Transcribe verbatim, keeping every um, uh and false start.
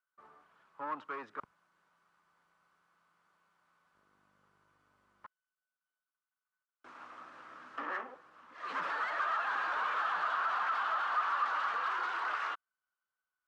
Hornsby's got...